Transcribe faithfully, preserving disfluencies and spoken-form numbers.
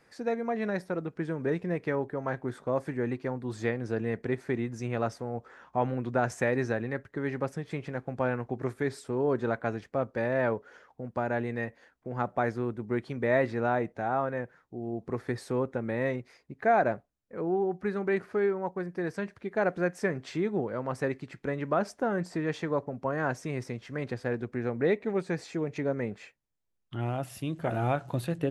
Você deve imaginar a história do Prison Break, né? Que é o que é o Michael Scofield ali, que é um dos gênios ali, né, preferidos em relação ao mundo das séries ali, né? Porque eu vejo bastante gente, né, comparando com o professor de La Casa de Papel, comparar ali, né, com o rapaz do, do Breaking Bad lá e tal, né? O professor também. E, cara. O Prison Break foi uma coisa interessante porque, cara, apesar de ser antigo, é uma série que te prende bastante. Você já chegou a acompanhar, assim, recentemente, a série do Prison Break ou você assistiu antigamente? Ah, sim, cara, ah, com certeza.